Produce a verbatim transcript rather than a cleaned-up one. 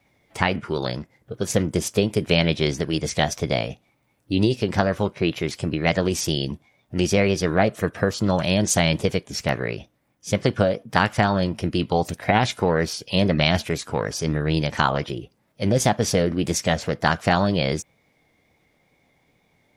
tide pooling, but with some distinct advantages that we discussed today. Unique and colorful creatures can be readily seen, and these areas are ripe for personal and scientific discovery. Simply put, Dockfouling can be both a crash course and a master's course in marine ecology. In this episode, we discuss what dockfouling is,